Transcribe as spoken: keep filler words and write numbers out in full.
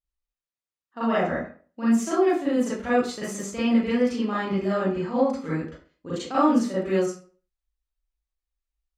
However, when Solar Foods approached the sustainability-minded Lo and Behold group, which owns Febril's